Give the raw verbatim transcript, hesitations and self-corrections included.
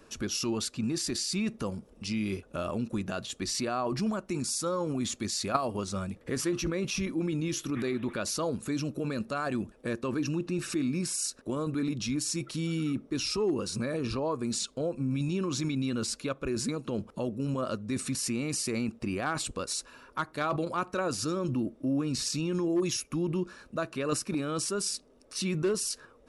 As pessoas que necessitam de uh, um cuidado especial, de uma atenção especial, Rosane. Recentemente, o ministro da Educação fez um comentário, é, talvez muito infeliz, quando ele disse que pessoas, né, jovens, meninos e meninas que apresentam alguma deficiência, entre aspas, acabam atrasando o ensino ou estudo daquelas crianças tidas